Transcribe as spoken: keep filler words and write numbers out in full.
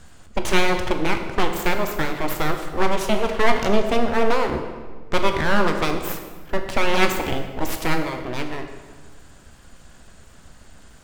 The child could not quite satisfy herself whether she had heard anything or no, but at all events, her curiosity was stronger than ever.